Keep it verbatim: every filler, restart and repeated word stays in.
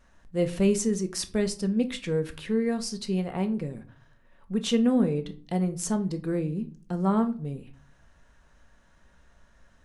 Their faces expressed a mixture of curiosity and anger, which annoyed and, in some degree, alarmed me.